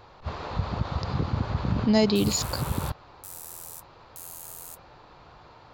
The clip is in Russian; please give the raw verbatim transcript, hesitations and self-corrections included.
норильск